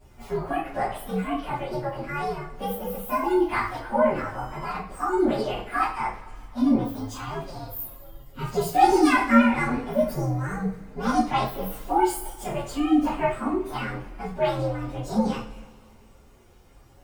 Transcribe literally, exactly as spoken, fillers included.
For workbooks and hardcover ebook and audio, this is a Southern Gothic horror novel about a palm reader caught up in a missing child case. After striking out on her own as a teen mom, Maddie Price is forced to return to her hometown of Brandywine, Virginia,